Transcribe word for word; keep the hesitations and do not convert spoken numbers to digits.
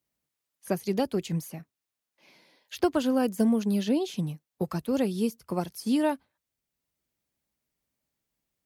Сосредоточимся. Что пожелать замужней женщине, у которой есть квартира,